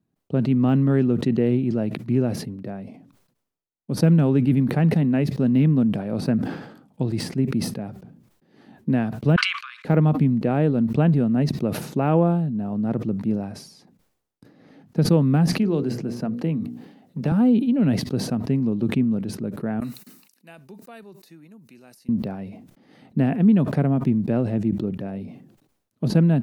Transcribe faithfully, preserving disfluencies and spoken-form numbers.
Plenty man murray lo today I like bilasim die. Osem na only give him kind kind nice pla name lun die, osem only sleepy stap. Na plenty karamapim die lun plenty o nice pla flower, na nar pla bilas. Tas o maski lo dis la something. Die, ino nice pla something lo lookim lo dis la ground. Na book Bible too, ino bilasim die. Na emino karamapim bel heavy blo die. Osem na